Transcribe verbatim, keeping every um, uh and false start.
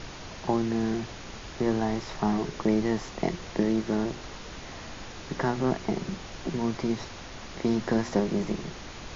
owner realized far greater that deliver, recover and motive vehicle servicing.